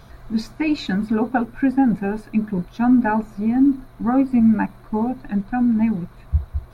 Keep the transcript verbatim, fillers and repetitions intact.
The station's local presenters include John Dalziel, Roisin McCourt and Tom Newitt.